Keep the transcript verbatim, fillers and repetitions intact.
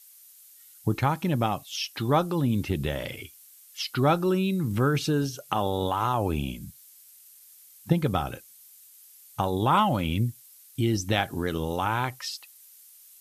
We're talking about struggling today. Struggling versus allowing. Think about it. Allowing is that relaxed